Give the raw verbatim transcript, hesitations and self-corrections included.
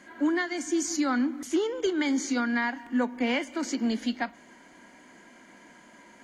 una decisión sin dimensionar lo que esto significa.